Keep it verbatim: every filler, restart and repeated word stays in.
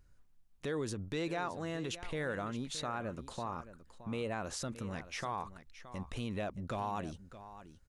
There was a big outlandish parrot on each side of the clock, made out of something like chalk and painted up gaudy.